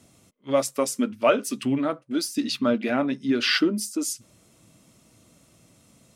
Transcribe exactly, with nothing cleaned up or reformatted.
was das mit Wald zu tun hat, wüsste ich mal gerne ihr schönstes